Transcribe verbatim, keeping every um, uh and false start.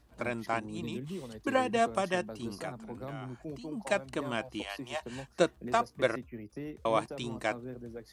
rentan ini berada pada tingkat rendah. Tingkat kematiannya tetap bawah tingkat